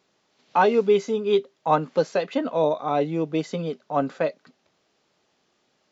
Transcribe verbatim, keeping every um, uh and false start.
Are you basing it on perception or are you basing it on fact